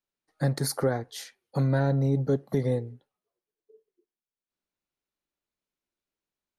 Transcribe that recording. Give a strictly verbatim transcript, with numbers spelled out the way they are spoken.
And to scratch, a man need but begin.